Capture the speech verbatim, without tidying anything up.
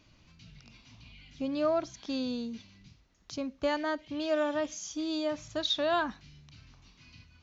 юниорский чемпионат мира россия сша